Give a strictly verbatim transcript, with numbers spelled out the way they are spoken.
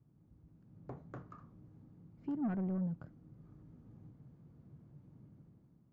фильм орленок